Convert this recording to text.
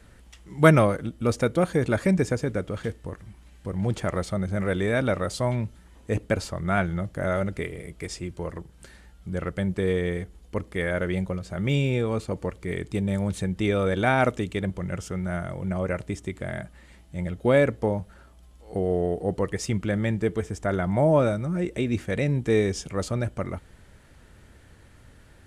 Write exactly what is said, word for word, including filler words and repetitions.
Bueno, los tatuajes, la gente se hace tatuajes por, por muchas razones. En realidad la razón es personal, ¿no? Cada uno que, que sí, por de repente por quedar bien con los amigos o porque tienen un sentido del arte y quieren ponerse una, una obra artística en el cuerpo, o, o porque simplemente pues está la moda, ¿no? Hay, hay diferentes razones por las